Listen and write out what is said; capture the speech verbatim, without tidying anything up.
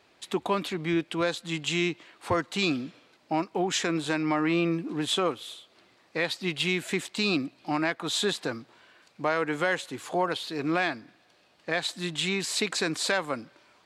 to contribute to S D G fourteen on oceans and marine resources, S D G fifteen on ecosystem, biodiversity, forest and land, S D Gs six and seven